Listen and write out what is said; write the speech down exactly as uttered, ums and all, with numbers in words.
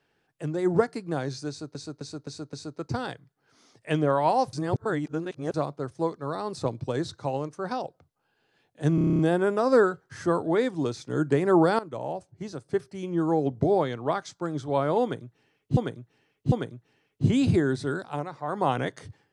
And they recognized this at this, at this, at this, at this at the time. And they're all now worried, then they get out there floating around someplace calling for help. And then another shortwave listener, Dana Randolph, he's a fifteen-year-old boy in Rock Springs, Wyoming, humming, humming. He hears her on a harmonic